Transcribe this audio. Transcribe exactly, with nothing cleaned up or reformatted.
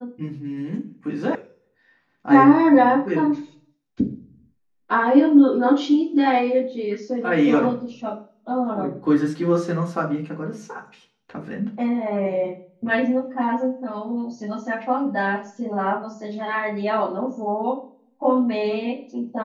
Uhum, pois é. Aí eu Caraca. sei. Ai, eu não, não tinha ideia disso. Ele Aí, ó, Photoshop. Ah, co- coisas que você não sabia que agora sabe. Tá vendo? é. Mas no caso, então, se você acordasse lá, você já iria, ó, não vou comer.